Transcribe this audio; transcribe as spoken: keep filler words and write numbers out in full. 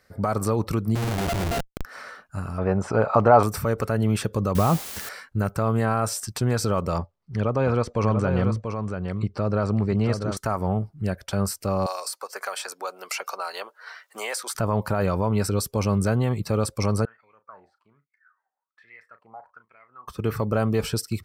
bardzo utrudniło. A więc od razu twoje pytanie mi się podoba. Natomiast czym jest RODO? RODO jest rozporządzeniem, RODO jest rozporządzeniem i to od razu mówię, nie jest ustawą, jak często spotykam się z błędnym przekonaniem. Nie jest ustawą krajową, jest rozporządzeniem i to rozporządzeniem europejskim, czyli jest takim aktem prawnym, który w obrębie wszystkich